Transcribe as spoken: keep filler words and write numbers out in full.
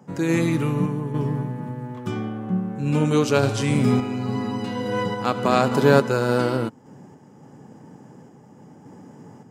No meu jardim, a pátria da